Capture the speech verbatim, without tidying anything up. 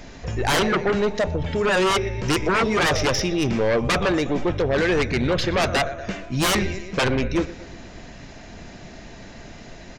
Ahí lo pone esta postura de, de odio hacia sí mismo. Batman le inculcó estos valores de que no se mata y él permitió